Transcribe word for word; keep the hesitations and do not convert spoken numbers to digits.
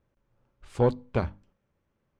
Fotta.